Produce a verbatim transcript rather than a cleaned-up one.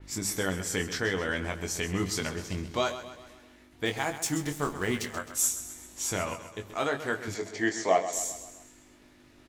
since they're in the same trailer and have the same moves and everything, but they had two different rage arts. So if other characters with two slots